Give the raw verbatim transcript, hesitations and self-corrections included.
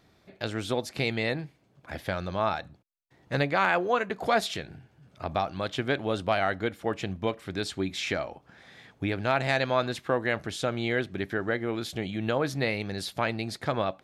As results came in, I found them odd. And a guy I wanted to question about much of it was by our good fortune booked for this week's show. We have not had him on this program for some years, but if you're a regular listener, you know his name and his findings come up